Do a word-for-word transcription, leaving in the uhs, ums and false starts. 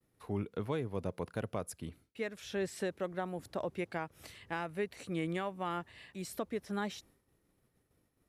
Hul, wojewoda podkarpacki. Pierwszy z programów to opieka wytchnieniowa i sto piętnaście